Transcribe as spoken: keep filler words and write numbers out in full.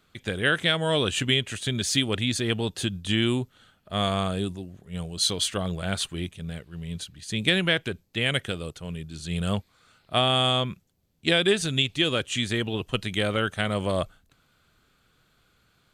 That Eric Almirola, it should be interesting to see what he's able to do. Uh, you know, was so strong last week, and that remains to be seen. Getting back to Danica, though, Tony DeZeno, um, yeah, it is a neat deal that she's able to put together kind of a